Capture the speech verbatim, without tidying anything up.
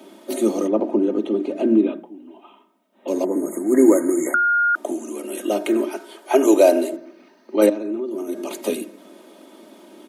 dadkii hore laba kun iyo laba iyo toban amniga ku nooc oo laba nooc wali waa nooc ku wali waa nooc laakiin waxaan waxaan ogaanay way aragnimadu waan bartay